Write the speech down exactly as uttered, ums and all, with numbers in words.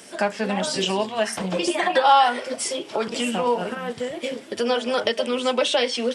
Как ты думаешь, тяжело было с ним? Да, очень тяжело. Это нужно, это нужна большая сила.